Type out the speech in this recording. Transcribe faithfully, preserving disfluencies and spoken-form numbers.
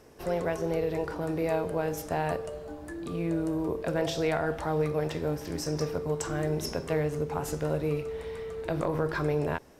What really resonated in Colombia was that you eventually are probably going to go through some difficult times, but there is the possibility of overcoming that.